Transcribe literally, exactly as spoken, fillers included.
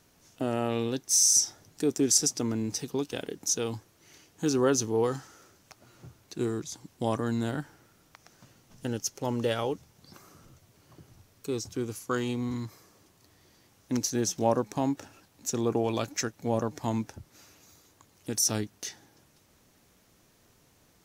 Uh, let's go through the system and take a look at it. So here's a reservoir. There's water in there, and it's plumbed out. Goes through the frame into this water pump. It's a little electric water pump. It's like